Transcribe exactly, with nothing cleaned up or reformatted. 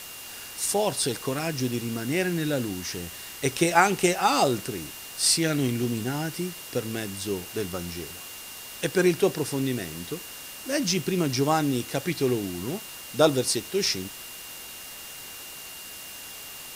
forza e il coraggio di rimanere nella luce e che anche altri siano illuminati per mezzo del Vangelo. E per il tuo approfondimento, leggi prima Giovanni capitolo uno, dal versetto cinque